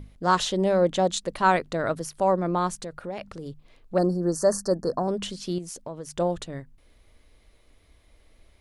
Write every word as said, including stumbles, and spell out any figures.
Lacheneur judged the character of his former master correctly when he resisted the entreaties of his daughter.